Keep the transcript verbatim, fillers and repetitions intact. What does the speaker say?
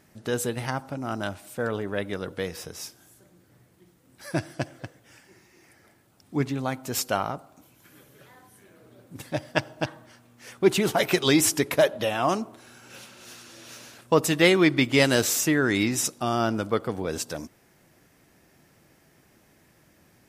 Does it happen on a fairly regular basis? Would you like to stop? Would you like at least to cut down? Well, today we begin a series on the Book of Wisdom.